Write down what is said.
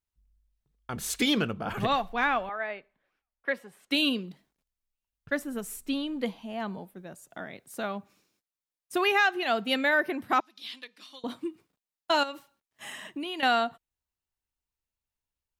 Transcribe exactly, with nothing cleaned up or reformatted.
I'm steaming about it. Oh, wow. All right. Chris is steamed. Chris is a steamed ham over this. All right. So, so we have, you know, the American propaganda golem of Nina